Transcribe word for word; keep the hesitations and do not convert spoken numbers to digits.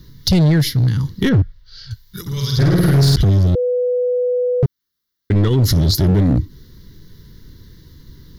ten years from now. Yeah. Well, the Democrats have been known for this. They've been